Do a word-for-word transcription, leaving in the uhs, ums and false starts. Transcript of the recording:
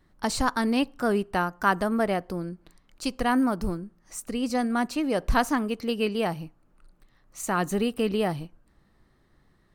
अशा अनेक कविता, कादंबऱ्यातून, चित्रांमधून स्त्री जन्माची व्यथा सांगितली गेली आहे, साजरी केली आहे.